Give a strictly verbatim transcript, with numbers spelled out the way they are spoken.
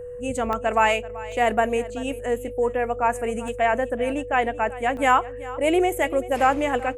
ये जमा करवाए। शहर भर में चीफ सपोर्टर वकास फरीदी की क़यादत रैली का इनेकाद किया गया। रैली में सैकड़ों की तादाद में हल्का